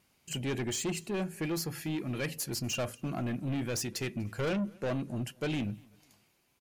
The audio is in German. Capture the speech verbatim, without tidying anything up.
Er studierte Geschichte, Philosophie und Rechtswissenschaften an den Universitäten Köln, Bonn und Berlin.